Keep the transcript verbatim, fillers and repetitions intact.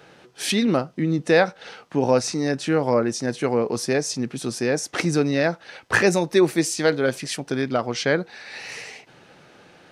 film unitaire pour euh, signature, euh, les signatures euh, O C S, Ciné Plus O C S, Prisonnière, présenté au Festival de la fiction télé de La Rochelle.